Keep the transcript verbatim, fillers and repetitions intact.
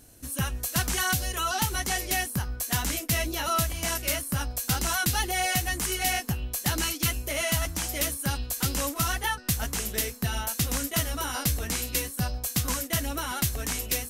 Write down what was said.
Hunda nama koningeesa, hunda nama koningeesa.